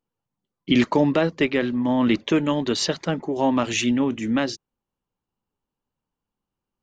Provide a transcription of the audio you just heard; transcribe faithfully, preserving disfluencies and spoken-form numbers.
Il combat également les tenants de certains courants marginaux du Mazda.